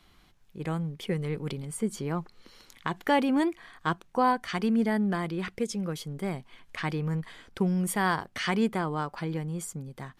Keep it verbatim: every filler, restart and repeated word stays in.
이런 표현을 우리는 쓰지요. 앞가림은 앞과 가림이란 말이 합해진 것인데 가림은 동사 가리다와 관련이 있습니다.